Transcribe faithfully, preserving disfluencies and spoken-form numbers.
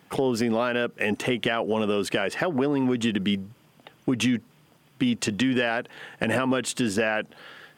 closing lineup and take out one of those guys? How willing would you to be would you be to do that, and how much does that